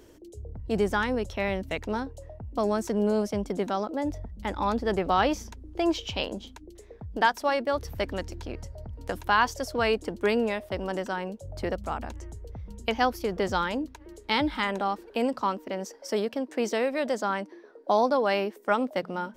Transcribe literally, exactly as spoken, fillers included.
You design with care in Figma, but once it moves into development and onto the device, things change. That's why I built Figma to Qt, the fastest way to bring your Figma design to the product. It helps you design and hand off in confidence so you can preserve your design all the way from Figma